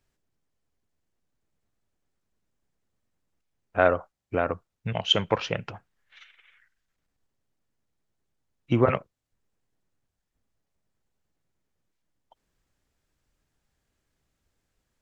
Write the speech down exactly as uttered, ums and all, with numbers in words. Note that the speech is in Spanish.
Claro, claro, no, cien por ciento. Y bueno,